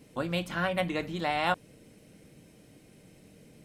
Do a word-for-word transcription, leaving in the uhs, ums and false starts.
โอ้ยไม่ใช่นั่นเดือนที่แล้ว